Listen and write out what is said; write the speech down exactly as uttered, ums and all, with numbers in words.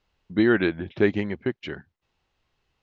Bearded taking a picture.